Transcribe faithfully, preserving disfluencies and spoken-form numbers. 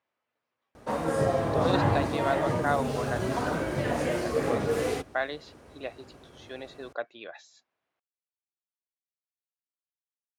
Todo está llevado a cabo por las distintas organizaciones municipales y las instituciones educativas.